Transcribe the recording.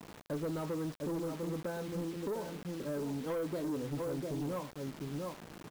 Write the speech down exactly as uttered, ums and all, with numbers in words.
as another installment of the band. Um, or again, you know, he's not, he's not.